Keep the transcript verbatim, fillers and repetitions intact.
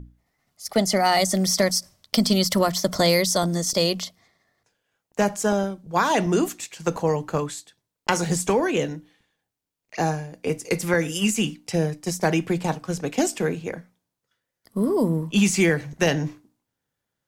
squints her eyes and starts continues to watch the players on the stage. That's uh, why I moved to the Coral Coast. As a historian, uh, it's it's very easy to, to study pre-cataclysmic history here. Ooh. Easier than